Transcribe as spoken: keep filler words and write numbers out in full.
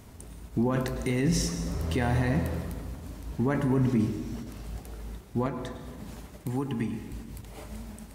What is क्या है? What would be? What would be?